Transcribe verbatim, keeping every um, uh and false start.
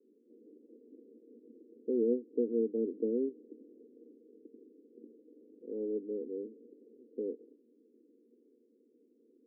So yeah, don't worry about it, guys. Oh, I would not know. But